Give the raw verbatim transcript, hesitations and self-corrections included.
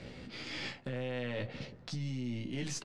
é, que eles